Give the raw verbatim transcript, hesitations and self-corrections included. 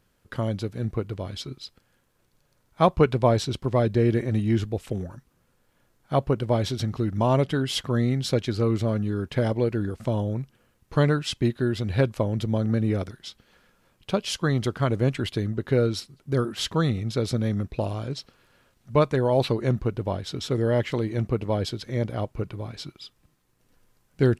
kinds of input devices. Output devices provide data in a usable form. Output devices include monitors, screens such as those on your tablet or your phone, printers, speakers, and headphones, among many others. Touch screens are kind of interesting because they're screens, as the name implies, but they're also input devices, so they're actually input devices and output devices. There are